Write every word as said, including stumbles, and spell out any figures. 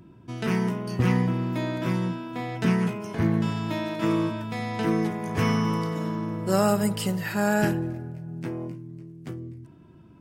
Loving can hurt.